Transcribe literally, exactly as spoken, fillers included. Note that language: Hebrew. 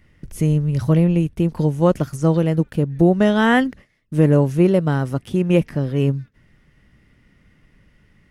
יכולים לעתים קרובות לחזור אלינו כבומרנג ולהוביל למאבקים יקרים.